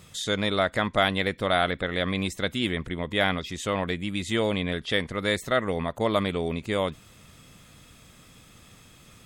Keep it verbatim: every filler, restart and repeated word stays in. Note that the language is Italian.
nella campagna elettorale per le amministrative. In primo piano ci sono le divisioni nel centrodestra a Roma con la Meloni che oggi